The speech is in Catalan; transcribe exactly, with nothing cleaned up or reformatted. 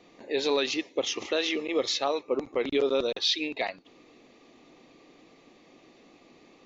És elegit per sufragi universal per un període de cinc anys.